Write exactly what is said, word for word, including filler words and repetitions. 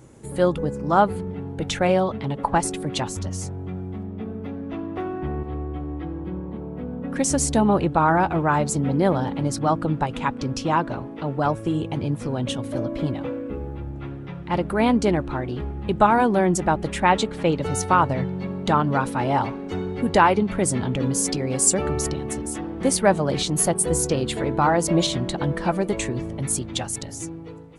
filled with love, betrayal, and a quest for justice. Crisostomo Ibarra arrives in Manila and is welcomed by Captain Tiago, a wealthy and influential Filipino. At a grand dinner party, Ibarra learns about the tragic fate of his father, Don Rafael, who died in prison under mysterious circumstances. This revelation sets the stage for Ibarra's mission to uncover the truth and seek justice.